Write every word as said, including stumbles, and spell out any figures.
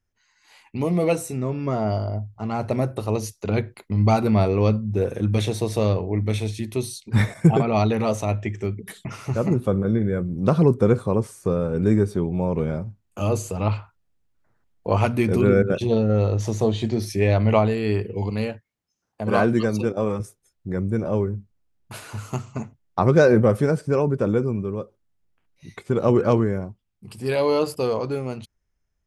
المهم بس ان هم، انا اعتمدت خلاص التراك من بعد ما الواد الباشا صاصا والباشا شيتوس عملوا عليه رقص على التيك توك. يا ابني الفنانين يا ابني دخلوا التاريخ خلاص، ليجاسي ومارو يعني. اه الصراحة، وحد يطول ال- الباشا صاصا وشيتوس يعملوا عليه اغنية، يعملوا عليه العيال دي جامدين رقصة. قوي يا اسطى، جامدين قوي. على فكره يبقى في ناس كتير قوي بتقلدهم دلوقتي، كتير قوي قوي يعني. كتير قوي يا اسطى يقعدوا